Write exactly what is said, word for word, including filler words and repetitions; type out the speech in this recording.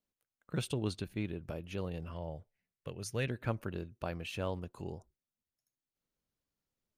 Crystal was defeated by Jillian Hall, but was later comforted by Michelle McCool.